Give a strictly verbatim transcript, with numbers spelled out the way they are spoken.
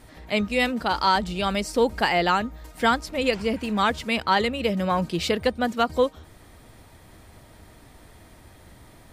M Q M का आज यौम सोग का ऐलान। फ्रांस में यकजहती मार्च में आलमी रहनुमाओं की शिरकत मतवक्को।